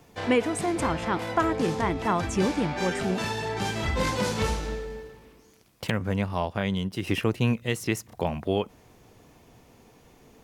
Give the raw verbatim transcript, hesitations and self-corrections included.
每周三早上八点半到九点播出。听众朋友您好，欢迎您继续收听 S B S 广播。